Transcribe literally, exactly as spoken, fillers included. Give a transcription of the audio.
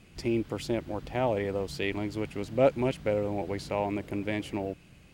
ten percent mortality of those seedlings, which was much better than what we saw in the conventional